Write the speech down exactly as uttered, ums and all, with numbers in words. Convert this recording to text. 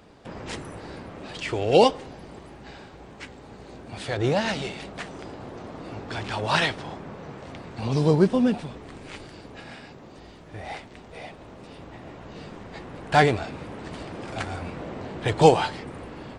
Yo? Ma fai di gai? Non cagare po. Non dove vuoi per me po. Eh, eh. Tagima. Um, Rekoak.